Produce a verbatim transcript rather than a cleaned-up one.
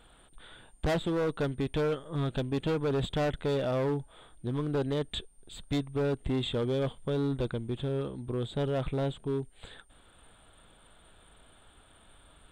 تاسو کمپیوټر کمپیوټر به ریسټارټ کړئ او زموږ د نیټ سپیډ به تیز شي او بیا خپل د کمپیوټر بروسر را خلاص کو